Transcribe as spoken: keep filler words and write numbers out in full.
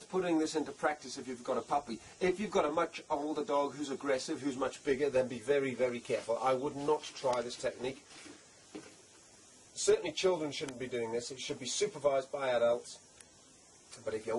putting this into practice if you've got a puppy. If you've got a much older dog who's aggressive, who's much bigger, then be very, very careful. I would not try this technique. Certainly children shouldn't be doing this. It should be supervised by adults. But if you